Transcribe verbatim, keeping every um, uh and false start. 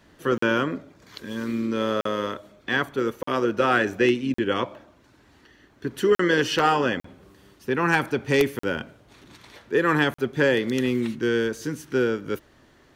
for them, and uh, after the father dies, they eat it up. Peturim Mishalem, so they don't have to pay for that. They don't have to pay, meaning the since the, the